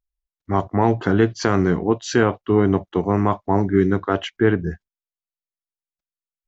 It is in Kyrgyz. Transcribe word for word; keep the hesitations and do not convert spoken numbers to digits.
Макмал коллекцияны от сыяктуу ойноктогон макмал көйнөк ачып берди.